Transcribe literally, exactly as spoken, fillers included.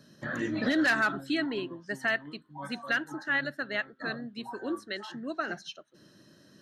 Rinder haben vier Mägen, weshalb sie Pflanzenteile verwerten können, die für uns Menschen nur Ballaststoffe sind.